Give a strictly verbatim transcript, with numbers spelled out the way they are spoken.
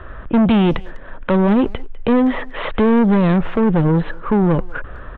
Indeed, the light is still there for those who look.